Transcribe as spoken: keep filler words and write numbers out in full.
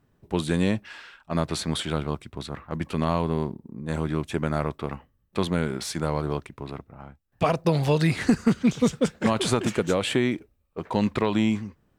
opozdenie a na to si musíš dať veľký pozor, aby to náhodou nehodil tebe na rotor. To sme si dávali veľký pozor práve. Partom vody. No a čo sa týka ďalšej kontroly,